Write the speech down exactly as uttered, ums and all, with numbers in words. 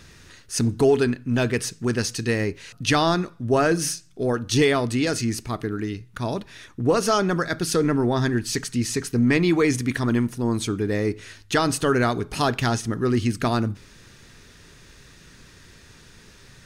some golden nuggets with us today. John was, or J L D as he's popularly called, was on number episode number one hundred sixty-six, The Many Ways to Become an Influencer Today. John started out with podcasting, but really he's gone